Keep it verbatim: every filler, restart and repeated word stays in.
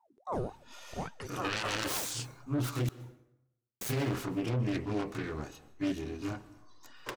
Ну, сходи. Ферифа, удобнее было плевать. Видели, да?